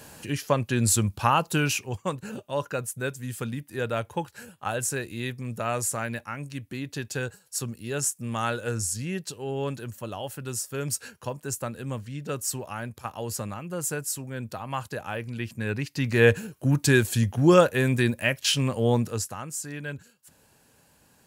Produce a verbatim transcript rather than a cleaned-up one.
Ich fand den sympathisch und auch ganz nett, wie verliebt er da guckt, als er eben da seine Angebetete zum ersten Mal äh, sieht. Und im Verlaufe des Films kommt es dann immer wieder zu ein paar Auseinandersetzungen. Da macht er eigentlich eine richtige gute Figur in den Action- und äh, Stunt-Szenen.